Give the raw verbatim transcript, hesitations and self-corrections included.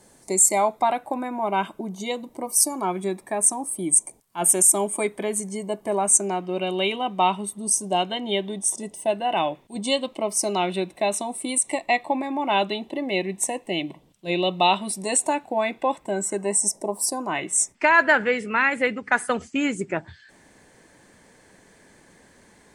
especial para comemorar o Dia do Profissional de Educação Física. A sessão foi presidida pela senadora Leila Barros do Cidadania do Distrito Federal. O Dia do Profissional de Educação Física é comemorado em primeiro de setembro. Leila Barros destacou a importância desses profissionais. Cada vez mais a educação física